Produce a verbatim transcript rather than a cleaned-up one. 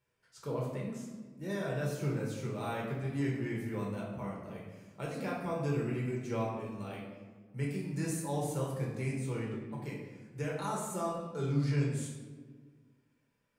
scope of things. Yeah, that's true. That's true. I completely agree with you on that part. Like, I think Capcom did a really good job in like making this all self-contained. So you, okay, there are some allusions